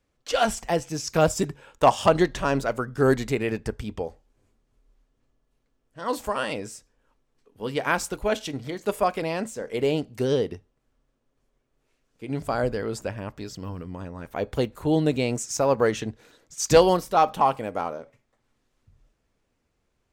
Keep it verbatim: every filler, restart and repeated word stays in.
just as disgusted the hundred times I've regurgitated it to people. How's fries? Well, you asked the question. Here's the fucking answer. It ain't good. Getting fired there was the happiest moment of my life. I played Kool and the Gang's Celebration. Still won't stop talking about it.